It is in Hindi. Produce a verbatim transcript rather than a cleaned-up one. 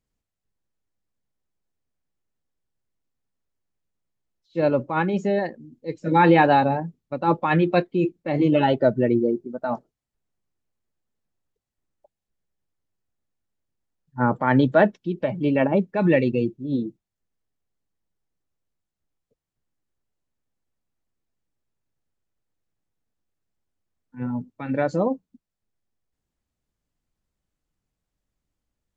चलो पानी से एक सवाल याद आ रहा है। बताओ पानीपत की पहली लड़ाई कब लड़ी गई थी, बताओ। हाँ, पानीपत की पहली लड़ाई कब लड़ी गई थी? पंद्रह सौ।